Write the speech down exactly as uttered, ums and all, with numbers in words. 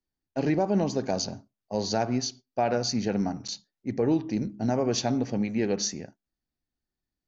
Arribaven els de casa, els avis, pares i germans, i per últim anava baixant la família Garcia.